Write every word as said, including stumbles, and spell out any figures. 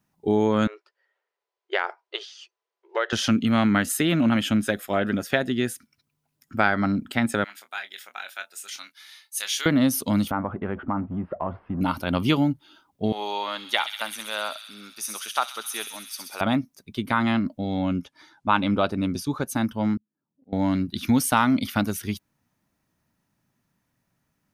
Und ja, ich wollte es schon immer mal sehen und habe mich schon sehr gefreut, wenn das fertig ist, weil man kennt's ja, wenn man vorbeigeht, vorbeifährt, dass es schon sehr schön ist und ich war einfach irre gespannt, wie es aussieht nach der Renovierung. Und ja, dann sind wir 'n bisschen durch die Stadt spaziert und zum Parlament gegangen und waren eben dort in dem Besucherzentrum. Und ich muss sagen, ich fand das rich